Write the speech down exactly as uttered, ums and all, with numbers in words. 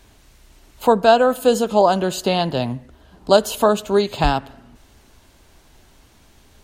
For better physical understanding, let's first recap.